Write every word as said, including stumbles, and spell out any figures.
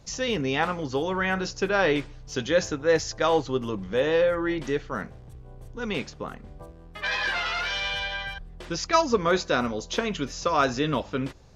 Seeing the animals all around us today suggests that their skulls would look very different. Let me explain. The skulls of most animals change with size in often